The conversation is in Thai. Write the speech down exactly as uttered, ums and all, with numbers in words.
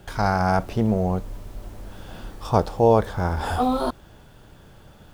ค่ะพี่มูดขอโทษค่ะ